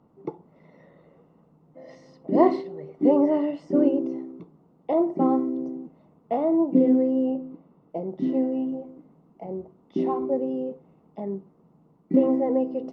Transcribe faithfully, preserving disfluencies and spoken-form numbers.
Especially things that are sweet and soft and gooey and chewy and chocolatey and things that make your